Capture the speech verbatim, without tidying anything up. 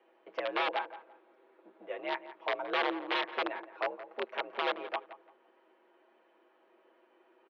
เจอลูกอ่ะเดี๋ยวนี้พอมันเริ่มมากขึ้นอ่ะเขาพูดคำที่ดีต่อ